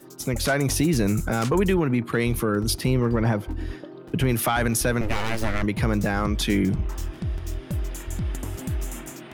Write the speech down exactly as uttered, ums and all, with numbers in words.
it's an exciting season. Uh, but we do want to be praying for this team. We're going to have between five and seven guys that are going to be coming down to